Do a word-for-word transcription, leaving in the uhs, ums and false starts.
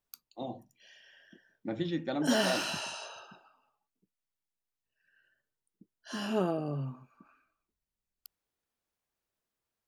اه، مفيش الكلام ده خالص.